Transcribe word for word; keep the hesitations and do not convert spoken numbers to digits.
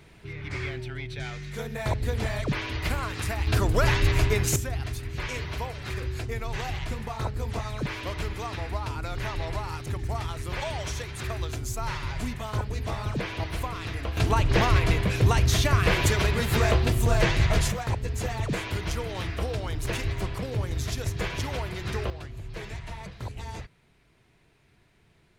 He began to reach out. Connect, connect, contact, correct, incept, invoke, intellect, combine, combine, a conglomerate, a camarade's comprised of all shapes, colors, and sizes. We bind, we bind, I'm finding, like-minded, light shining till it reflect, reflect, attract, attack, conjoin, poems, kick for coins, just enjoying, adoring.